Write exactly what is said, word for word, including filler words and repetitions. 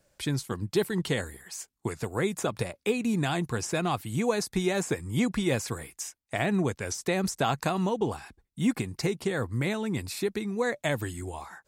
Options from different carriers, with rates up to eighty-nine percent off U S P S and U P S rates. And with the Stamps dot com mobile app, you can take care of mailing and shipping wherever you are.